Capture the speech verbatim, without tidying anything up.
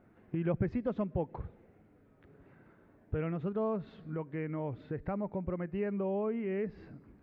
Y los pesitos son pocos. Pero nosotros lo que nos estamos comprometiendo hoy es